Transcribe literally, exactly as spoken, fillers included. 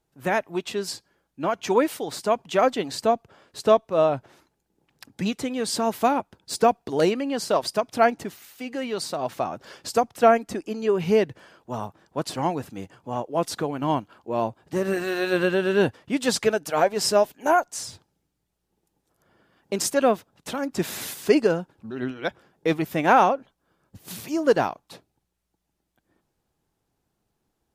that which is not joyful. Stop judging. Stop, stop uh, beating yourself up. Stop blaming yourself. Stop trying to figure yourself out. Stop trying to, in your head, well, what's wrong with me? Well, what's going on? Well, da, da, da, da, da, da, da. You're just going to drive yourself nuts. Instead of trying to figure everything out, feel it out.